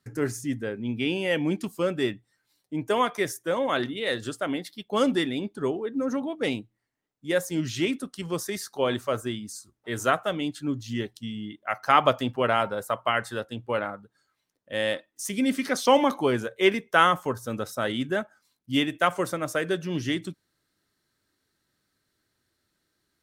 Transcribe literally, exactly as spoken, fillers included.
torcida, ninguém é muito fã dele. Então a questão ali é justamente que quando ele entrou, ele não jogou bem. E assim, o jeito que você escolhe fazer isso, exatamente no dia que acaba a temporada, essa parte da temporada, é, significa só uma coisa: ele tá forçando a saída, e ele tá forçando a saída de um jeito